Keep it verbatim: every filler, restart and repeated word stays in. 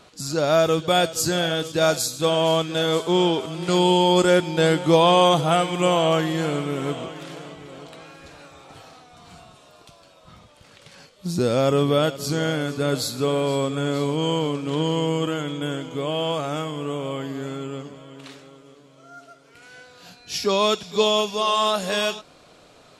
ضربت دستان او نور نگاهم را ضربت دستان او نور نگاهم را شد گواه